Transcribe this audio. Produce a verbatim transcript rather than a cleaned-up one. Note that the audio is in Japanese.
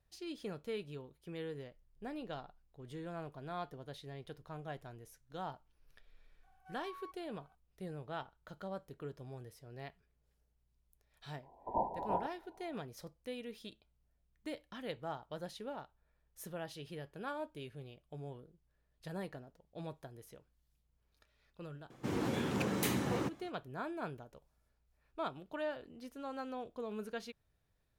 しい日の定義を決めるで何がこう重要なのかなって私なりにちょっと考えたんですが、ライフテーマっていうのが関わってくると思うんですよね。はい。で、このライフテーマに沿っている日であれば、私は素晴らしい日だったなっていうふうに思うんじゃないかなと思ったんですよ。このライフテーマって何なんだと。まあ、これは実の名のこの難しい